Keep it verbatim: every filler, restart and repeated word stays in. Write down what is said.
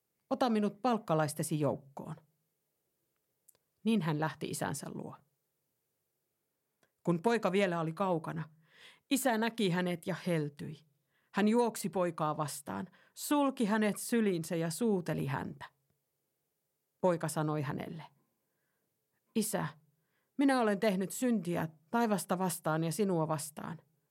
Ota minut palkkalaistesi joukkoon. Niin hän lähti isänsä luo. Kun poika vielä oli kaukana, isä näki hänet ja heltyi. Hän juoksi poikaa vastaan, sulki hänet syliinsä ja suuteli häntä. Poika sanoi hänelle, isä, minä olen tehnyt syntiä taivasta vastaan ja sinua vastaan.